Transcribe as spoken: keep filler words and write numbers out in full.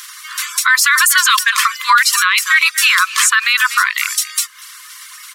Our service is open from four to nine thirty p.m. Sunday to Friday.